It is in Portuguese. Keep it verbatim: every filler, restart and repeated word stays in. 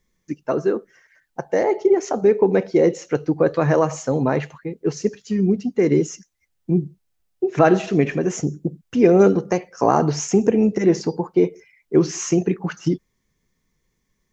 e tal. Eu até queria saber como é que é isso pra tu, qual é a tua relação mais, porque eu sempre tive muito interesse em, em vários instrumentos, mas assim, o piano, o teclado sempre me interessou, porque eu sempre curti